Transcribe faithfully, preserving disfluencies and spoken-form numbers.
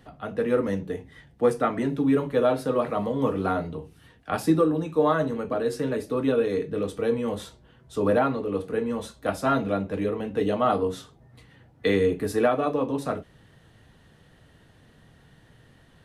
anteriormente, pues también tuvieron que dárselo a Ramón Orlando. Ha sido el único año, me parece, en la historia de, de los premios soberanos, de los premios Casandra, anteriormente llamados, eh, que se le ha dado a dos artistas.